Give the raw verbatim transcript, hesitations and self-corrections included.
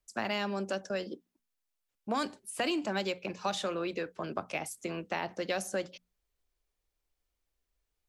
ezt már elmondtad, hogy mond, szerintem egyébként hasonló időpontba kezdtünk, tehát hogy az, hogy